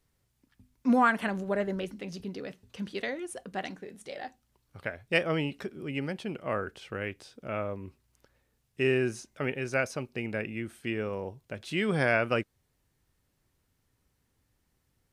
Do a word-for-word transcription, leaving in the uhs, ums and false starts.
more on kind of what are the amazing things you can do with computers, but includes data. Okay. Yeah. I mean, you mentioned art, right? Um, is, I mean, is that something that you feel that you have, like,